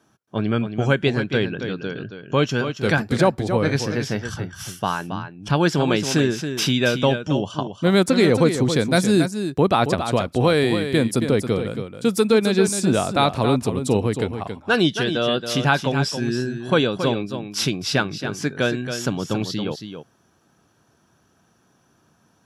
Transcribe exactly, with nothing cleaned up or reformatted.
哦，你们不会变成对人就对了，不会觉得干比较不会那个谁谁谁很烦，他为什么每次提的都不好？没有没有，这个也会出现，但是不会把它讲出来，不会变针对个人，就针对那件事啊，大家讨论怎么做会更好。那你觉得其他公司会有这种倾向，是跟什么东西有？